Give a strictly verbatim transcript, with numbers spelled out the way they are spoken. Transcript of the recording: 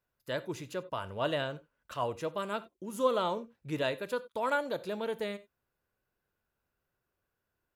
त्या कुशीच्या पानवाल्यान खावच्या पानाक उजो लावन गिरायकाच्या तोंडांत घातलें मरे तें.